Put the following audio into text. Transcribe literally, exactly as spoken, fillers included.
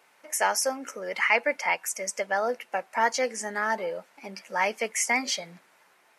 Projects also include HyperText as developed by Project Xanadu and Life Extension.